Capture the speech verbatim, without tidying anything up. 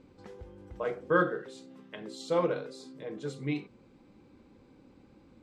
like burgers and sodas and just meat.